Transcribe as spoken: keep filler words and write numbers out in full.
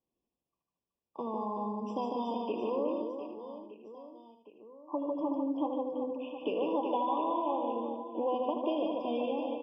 Ờ, sao ta, kiểu không không không không không kiểu hôm đó quên mất cái lịch thi á,